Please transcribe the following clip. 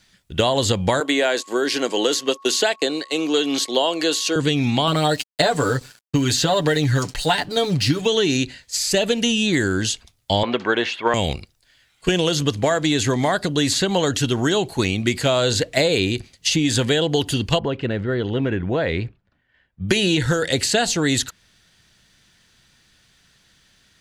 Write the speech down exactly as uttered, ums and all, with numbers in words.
The doll is a Barbieized version of Elizabeth the Second, England's longest-serving monarch ever, who is celebrating her Platinum Jubilee, seventy years on the British throne. Queen Elizabeth Barbie is remarkably similar to the real Queen because, A, she's available to the public in a very limited way, B, her accessories